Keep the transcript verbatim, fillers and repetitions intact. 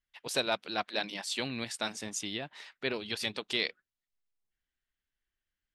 O sea, la, la planeación no es tan sencilla, pero yo siento que